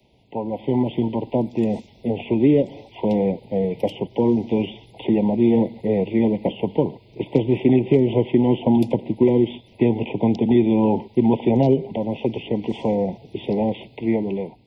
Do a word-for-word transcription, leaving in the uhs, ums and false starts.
población más importante en su día fue eh, Casopol, entonces se llamaría eh, Río de Casopol. Estas definiciones al final son muy particulares, tienen mucho contenido emocional. Para nosotros siempre fue y será Río de Leo.